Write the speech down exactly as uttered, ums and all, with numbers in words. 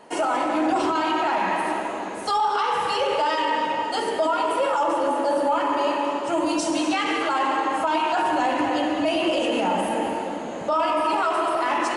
due to high tides. So I feel that this buoyancy houses is one way through which we can fly, fight a flood in plain areas. Buoyancy houses actually